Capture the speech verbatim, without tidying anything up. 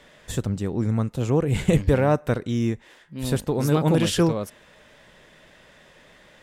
Что там делал? И монтажер, и оператор, и mm-hmm. все, что он, он решил... Ситуация.